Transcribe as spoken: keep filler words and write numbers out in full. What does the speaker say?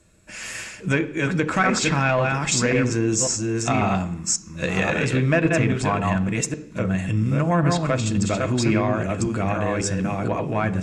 The the Christ child raises, um, uh, as we meditate upon him, enormous questions about who we are and who God is and why the